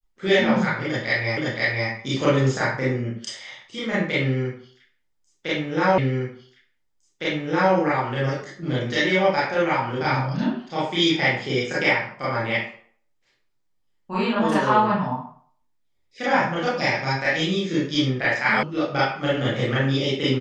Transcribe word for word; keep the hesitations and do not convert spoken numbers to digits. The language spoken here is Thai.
เพื่อนเราสั่งไม่เหมือนกันไงไม่เหมือนกันไงอีกคนหนึ่งสั่งเป็นที่มันเป็นเป็นเหล้าเป็นเหล้ารัมเลยมั้งเหมือนจะเรียกว่าบัตเตอร์รัมหรือเปล่าทอฟฟี่แพนเค้กสักอย่างประมาณเนี้ยอุ้ยแล้วเอมันจะเข้ากันเหรออใช่ป่ะมันก็แปลกป่ะแต่ไอ้นี่คือกินแต่เช้าแบบมันเหมือนเห็นมันมีไอติม